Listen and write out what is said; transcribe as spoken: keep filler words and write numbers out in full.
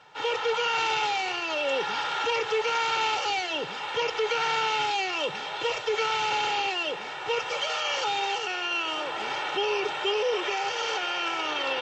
Portugal! Portugal! Portugal! Portugal! Portugal! Portugal!